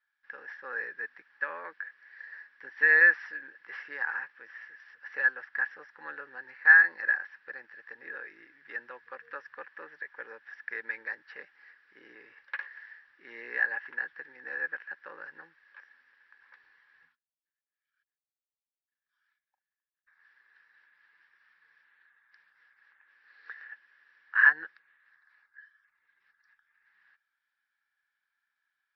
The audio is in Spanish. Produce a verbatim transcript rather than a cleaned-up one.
todo esto de, de TikTok. Entonces decía, ah, pues, o sea, los casos como los manejan era súper entretenido, y viendo cortos, cortos, recuerdo pues que me enganché y, y a la final terminé de verla toda, ¿no? Ah, no,